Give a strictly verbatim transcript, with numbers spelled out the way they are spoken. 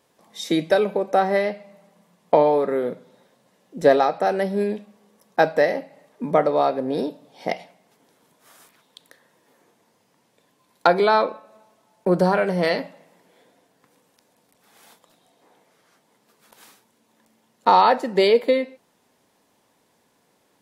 शीतल होता है और जलाता नहीं, अतः बड़वाग्नि है। अगला उदाहरण है, आज देख